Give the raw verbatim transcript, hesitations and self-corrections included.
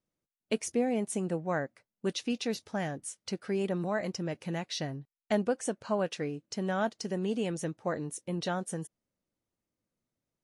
Experiencing the Work, which features plants to create a more intimate connection, and books of poetry to nod to the medium's importance in Johnson's